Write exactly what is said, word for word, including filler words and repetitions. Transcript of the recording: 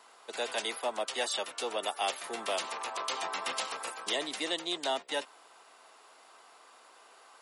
Ka kanefa mampiasa fitaovana arifomba. Ny any ivelany nampiasa